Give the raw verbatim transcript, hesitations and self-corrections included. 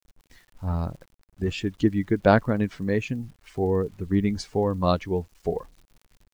Uh, this should give you good background information for the readings for Module four.